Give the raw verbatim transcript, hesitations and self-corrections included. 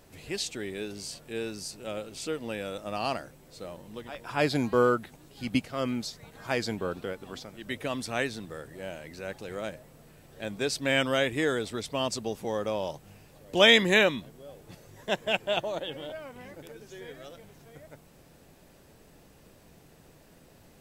History is is uh, certainly a, an honor. So Heisenberg, he becomes Heisenberg. The, the he becomes Heisenberg. Yeah, exactly right. And this man right here is responsible for it all. Blame him. How are you, man? Good to see you, brother.